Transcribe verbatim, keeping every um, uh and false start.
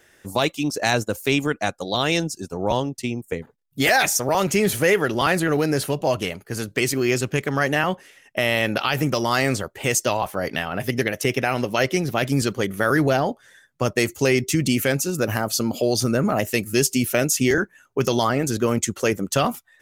Vikings as the favorite at the Lions is the wrong team favorite. Yes, the wrong team's favorite. Lions are going to win this football game because it basically is a pick 'em right now. And I think the Lions are pissed off right now. And I think they're going to take it out on the Vikings. Vikings have played very well, but they've played two defenses that have some holes in them. And I think this defense here with the Lions is going to play them tough.